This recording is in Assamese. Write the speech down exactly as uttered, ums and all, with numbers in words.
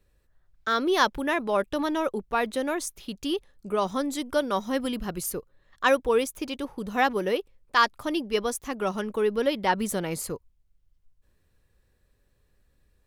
আমি আপোনাৰ বৰ্তমানৰ উপাৰ্জনৰ স্থিতি গ্ৰহণযোগ্য নহয় বুলি ভাবিছোঁ আৰু পৰিস্থিতিটো শুধৰাবলৈ তাৎক্ষণিক ব্যৱস্থা গ্ৰহণ কৰিবলৈ দাবী জনাইছোঁ।